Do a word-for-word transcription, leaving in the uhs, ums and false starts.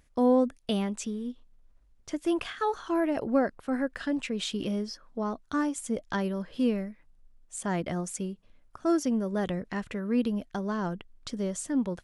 Old auntie. To think how hard at work for her country she is, while I sit idle here," sighed Elsie, closing the letter after reading it aloud to the assembled